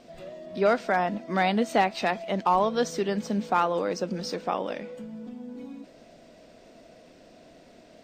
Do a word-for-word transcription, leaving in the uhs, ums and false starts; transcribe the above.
Your friend, Miranda Sakchak, and all of the students and followers of Mister Fowler.